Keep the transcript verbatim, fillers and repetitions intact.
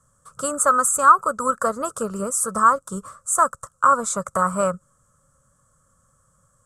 कि इन समस्याओं को दूर करने के लिए सुधार की सख्त आवश्यकता है।